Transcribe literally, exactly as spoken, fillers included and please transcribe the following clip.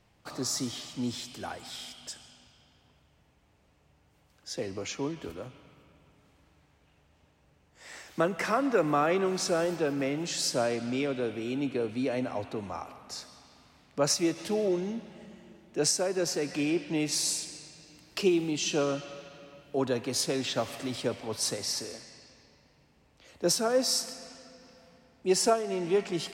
macht es sich nicht leicht. Selber schuld, oder? Man kann der Meinung sein, der Mensch sei mehr oder weniger wie ein Automat. Was wir tun, das sei das Ergebnis chemischer oder gesellschaftlicher Prozesse. Das heißt, wir seien in Wirklichkeit